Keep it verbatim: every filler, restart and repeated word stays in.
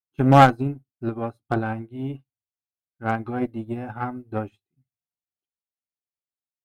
که ما از این لباس پلنگی رنگ‌های دیگه هم داشتیم.